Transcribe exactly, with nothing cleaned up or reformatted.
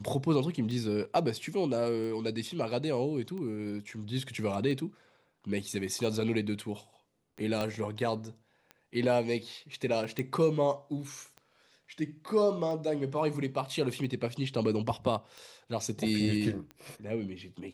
propose un truc, ils me disent euh, ah bah si tu veux, on a, euh, on a des films à regarder en haut et tout, euh, tu me dis ce que tu veux regarder et tout. Mec, ils avaient Seigneur des Anneaux les deux tours. Et là, je le regarde. Et là, mec, j'étais là, j'étais comme un ouf. J'étais comme un dingue. Mes parents, ils voulaient partir, le film était pas fini, j'étais en mode on part pas. Genre, c'était. Là, oui, mais j'ai, mec,